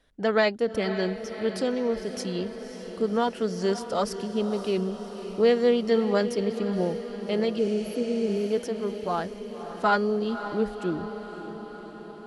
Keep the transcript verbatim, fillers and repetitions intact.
The ragged attendant, returning with the tea, could not resist asking him again whether he didn't want anything more, and again receiving a negative reply, finally withdrew.